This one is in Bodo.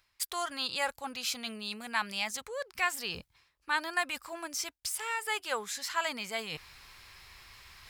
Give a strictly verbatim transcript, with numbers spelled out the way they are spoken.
स्ट'रनि एयार कन्दिसनिंनि मोनामनाया जोबोद गाज्रि, मानोना बेखौ मोनसे फिसा जायगायावसो सालायनाय जायो।